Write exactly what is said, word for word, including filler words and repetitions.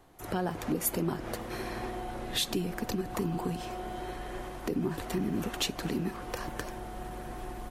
Palat blestemat știe cât mă tângui de moartea nenorocitului meu tată.